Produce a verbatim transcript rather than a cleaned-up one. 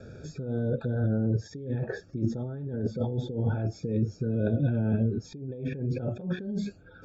uh, C X Designer also has its uh, uh, simulations uh, functions.